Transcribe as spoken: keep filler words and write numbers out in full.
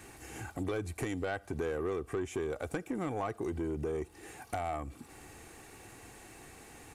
I'm glad you came back today. I really appreciate it. I think you're going to like what we do today. Um,